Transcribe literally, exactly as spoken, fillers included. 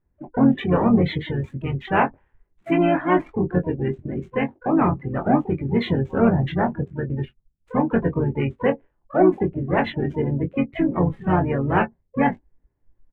on içine on beş yaş arası gençler, Senior High School kategorisine ise on altı ile on sekiz yaş arası öğrenciler katılabilir. Son kategoride ise on sekiz yaş ve üzerindeki tüm Avustralyalılar, yani